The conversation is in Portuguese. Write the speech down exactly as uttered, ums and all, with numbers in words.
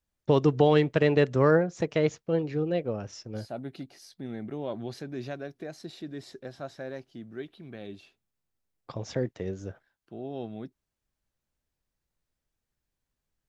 Todo bom empreendedor, você quer expandir o negócio, né? Sabe o que que isso me lembrou? Você de- já deve ter assistido esse- essa série aqui, Breaking Bad. Com certeza. Pô, muito